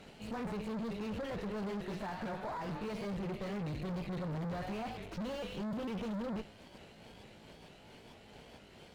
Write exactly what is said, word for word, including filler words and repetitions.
Smart fixing की speed full explosion के साथ आपको आईपीएस एलसीडी पैनल डिस्प्ले देखने को मिल जाती है। ये इंफिनिटी